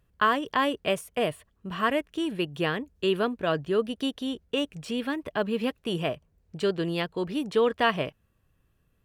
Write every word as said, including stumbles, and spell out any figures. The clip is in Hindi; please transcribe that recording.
I I S F Bharat की विज्ञान एवं प्रौद्योगिकी की एक जीवंत अभिव्यक्ति है, जो दुनिया को भी जोड़ता है।